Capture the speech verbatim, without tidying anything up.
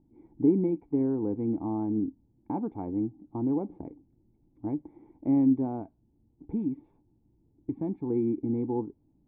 They make their living on advertising on their website, right? And uh, Peace essentially enabled